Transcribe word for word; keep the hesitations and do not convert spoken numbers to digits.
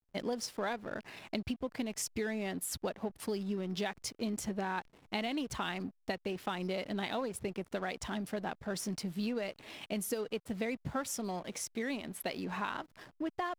It lives forever, and people can experience what hopefully you inject into that at any time that they find it. And I always think it's the right time for that person to view it. And so it's a very personal experience that you have with that